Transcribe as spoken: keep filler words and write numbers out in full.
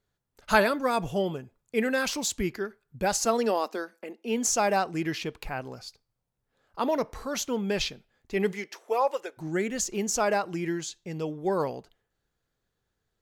Hi, I'm Rob Holman, international speaker, best-selling author, and Inside Out Leadership Catalyst. I'm on a personal mission to interview twelve of the greatest inside-out leaders in the world